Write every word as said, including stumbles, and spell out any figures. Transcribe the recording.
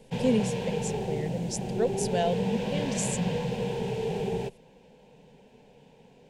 Kitty's face cleared and his throat swelled and he began to sing.